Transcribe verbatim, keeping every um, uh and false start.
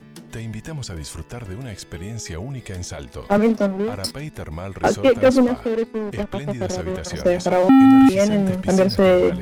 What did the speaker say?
Te invitamos a disfrutar de una experiencia única en Salto. Arapey Termal Resort and Spa. Espléndidas habitaciones, energizantes piscinas termales